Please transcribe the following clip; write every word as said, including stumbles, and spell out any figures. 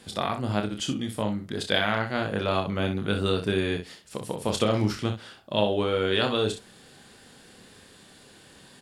starten har det betydning for, om man bliver stærkere, eller om man, hvad hedder det, får, får, får større muskler. Og øh, jeg har været